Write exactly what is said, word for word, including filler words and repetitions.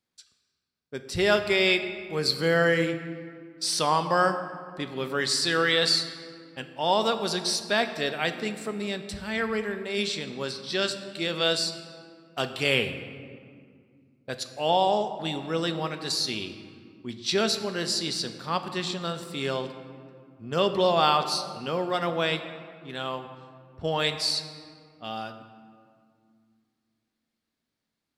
The tailgate was very somber. People were very serious. And all that was expected, I think, from the entire Raider Nation was just give us a game. That's all we really wanted to see. We just wanted to see some competition on the field, no blowouts, no runaway, you know, points. Uh,